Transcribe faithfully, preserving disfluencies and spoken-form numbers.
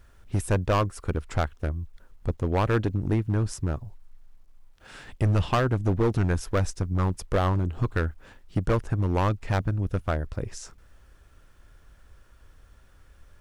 He said dogs could have tracked them, but the water didn't leave no smell. In the heart of the wilderness west of Mounts Brown and Hooker, he built him a log cabin with a fireplace.